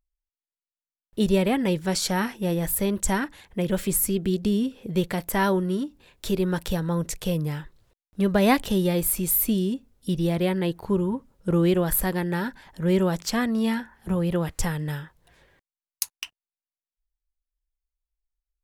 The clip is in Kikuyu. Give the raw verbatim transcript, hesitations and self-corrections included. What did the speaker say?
Iria rĩa Naivasha, Yaya Center, Nairobi C B D, Thika Taũni, Kĩrĩma kĩa Mount Kenya. Nyũmba ya K I C C, Iria rĩa Naikuru, Rũĩ rwa Sagana, Rũĩ rwa Chania, Rũĩ rwa Tana.